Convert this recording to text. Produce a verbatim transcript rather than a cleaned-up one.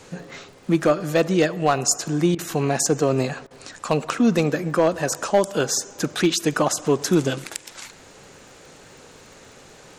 we got ready at once to leave for Macedonia, concluding that God has called us to preach the gospel to them.